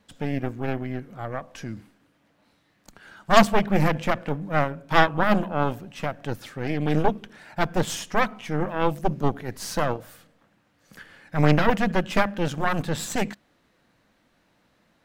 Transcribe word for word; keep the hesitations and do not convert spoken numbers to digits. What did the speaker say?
speed of where we are up to. Last week we had chapter uh, part one of chapter three, and we looked at the structure of the book itself. And we noted that chapters one to six